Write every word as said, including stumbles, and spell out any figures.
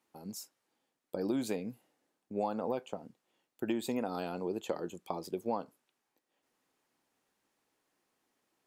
by losing one electron, producing an ion with a charge of positive one.